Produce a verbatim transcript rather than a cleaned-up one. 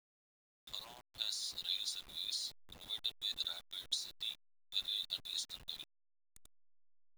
Toronto has rail service provided by the Rapid City, where rail at Eastern Rail.